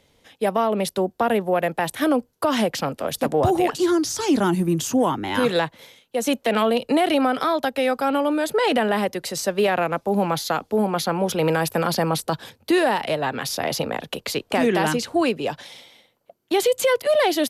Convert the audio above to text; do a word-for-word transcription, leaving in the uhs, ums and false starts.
ja valmistuu parin vuoden päästä. Hän on kahdeksantoistavuotias. Puhuu ihan sairaan hyvin suomea. Kyllä. Ja sitten oli Neriman Altake, joka on ollut myös meidän lähetyksessä vieraana puhumassa, puhumassa musliminaisten asemasta työelämässä esimerkiksi. Käyttää Kyllä. siis huivia. Ja sitten sieltä yleisöstä